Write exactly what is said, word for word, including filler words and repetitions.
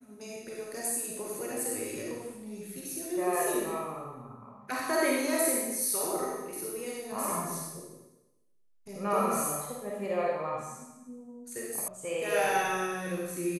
me- pero casi por fuera se veía como un edificio de Claro, oficina. no, no, no. Hasta tenía ascensor, le subía en un Ah, ascensor. no, no, no, Entonces, yo prefiero algo más. uh, sens- Sí, claro. claro, sí.